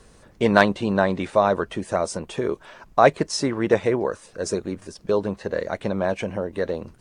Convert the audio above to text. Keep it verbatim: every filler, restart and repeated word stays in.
in nineteen ninety-five or two thousand two. I could see Rita Hayworth as they leave this building today. I can imagine her getting